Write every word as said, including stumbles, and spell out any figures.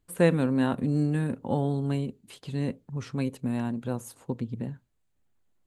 sevmiyorum ya. Ünlü olmayı fikri hoşuma gitmiyor yani biraz fobi gibi.